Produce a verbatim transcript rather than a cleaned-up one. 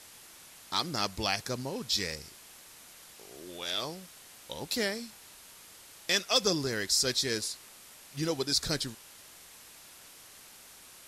I'm not Black Emoji. Well, okay. And other lyrics such as, you know what this country